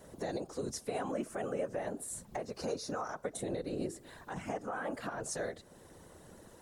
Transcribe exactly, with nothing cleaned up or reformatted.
that includes family-friendly events, educational opportunities, a headline concert,